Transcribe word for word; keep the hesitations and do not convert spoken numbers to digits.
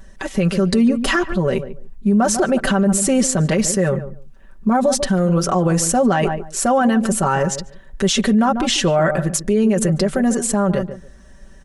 I think he'll do you capitally. You must let me come and see some day soon." Marvel's tone was always so light, so unemphasized, that she could not be sure of its being as indifferent as it sounded.